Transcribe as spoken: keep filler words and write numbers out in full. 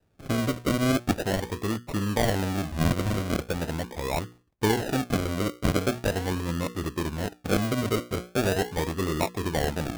യഥാർത്ഥത്തിൽ ചിന്ത അല്ലെങ്കിൽ ജീവിതത്തിന്റെ നേട്ടമെന്ന് പറയാൻ പേഴ്സൺ അല്ലെങ്കിൽ ഇടത് തരങ്ങളിൽ നിന്ന് എടുത്തിരുന്ന രണ്ട് മുതൽ എട്ട് വരെ വരികളുള്ള ഒരു ഭാഗമുണ്ട്.